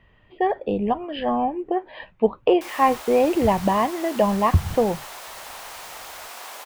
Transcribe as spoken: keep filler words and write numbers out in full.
et l'enjambe pour écraser la balle dans l'arceau.